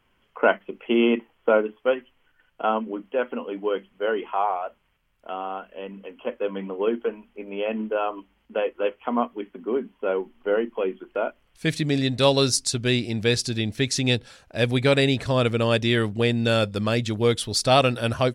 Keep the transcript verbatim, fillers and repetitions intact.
cracks appeared, so to speak. Um, we've definitely worked very hard uh, and, and kept them in the loop, and in the end, um, they, they've come up with the goods. So very pleased with that. fifty million dollars to be invested in fixing it. Have we got any kind of an idea of when uh, the major works will start, and, and hope